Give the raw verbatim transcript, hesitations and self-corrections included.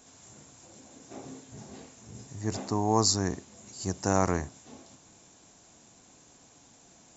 виртуозы гитары